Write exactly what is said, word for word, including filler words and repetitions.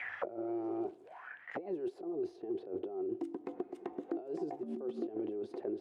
Uh, these are some of the stamps I've done. Uh, this is the first stamp I did, was ten